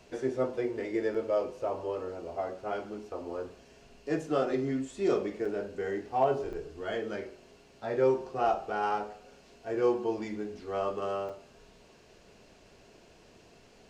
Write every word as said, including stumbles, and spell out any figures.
say something negative about someone or have a hard time with someone, it's not a huge deal because I'm very positive, right? Like, I don't clap back, I don't believe in drama.